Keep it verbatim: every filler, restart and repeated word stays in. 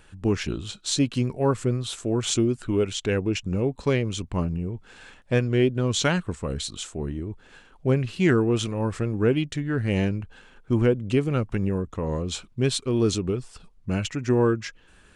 bushes, seeking orphans, forsooth, who had established no claims upon you, and made no sacrifices for you, when here was an orphan ready to your hand, who had given up in your cause Miss Elizabeth, Master George,